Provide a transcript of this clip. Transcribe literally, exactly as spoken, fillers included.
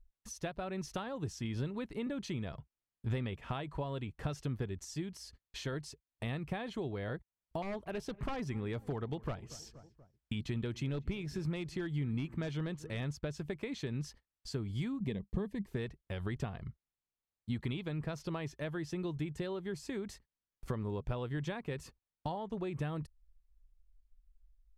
Step out in style this season with Indochino. They make high-quality custom-fitted suits, shirts, and casual wear, all at a surprisingly affordable price. Each Indochino piece is made to your unique measurements and specifications, so you get a perfect fit every time. You can even customize every single detail of your suit, from the lapel of your jacket, all the way down to